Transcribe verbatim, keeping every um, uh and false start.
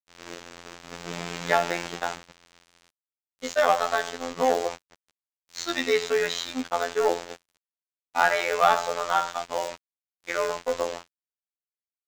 やってきた。実際私の脳は、すべてそういう進化の状態、あるいはその中のいろんなことが、